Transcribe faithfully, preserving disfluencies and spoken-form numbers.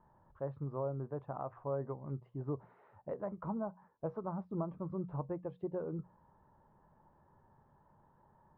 sprechen soll, mit welcher Abfolge und hier so. Ey, dann komm da, weißt du, da hast du manchmal so ein Topic, da steht da irgendwie